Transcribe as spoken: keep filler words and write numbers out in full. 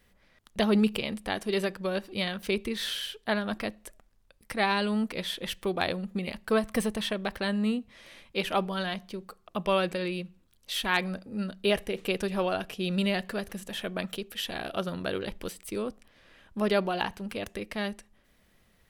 De hogy miként? Tehát, hogy ezekből ilyen fétis elemeket kreálunk, és, és próbáljunk minél következetesebbek lenni, és abban látjuk a baloldaliság értékét, hogyha valaki minél következetesebben képvisel azon belül egy pozíciót, vagy abban látunk értéket,